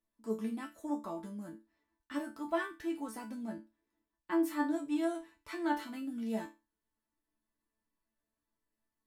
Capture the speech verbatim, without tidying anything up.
गोग्लैना खर' गावदोंमोन आरो गोबां थै गजादोंमोन। आं सानो बियो थांना थानाय नंलिया।